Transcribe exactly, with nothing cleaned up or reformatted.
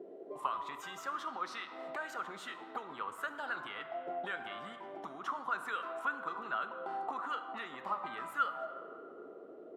仿时期销售模式，该小程序共有三大亮点。亮点一：独创换色分隔功能，顾客任意搭配颜色。